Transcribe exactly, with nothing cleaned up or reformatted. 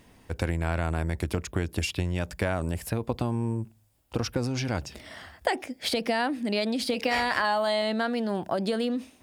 veterinára, najmä keď očkujete šteniatka, nechce ho potom troška zožrať? Tak šteká, riadne šteká, ale maminu oddelím